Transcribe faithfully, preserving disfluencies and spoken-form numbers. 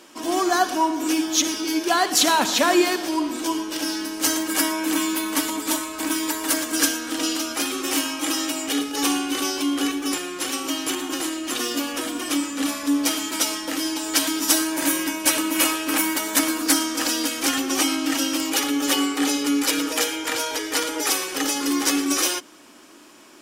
بلغم هیچی میگن چهچه بلبل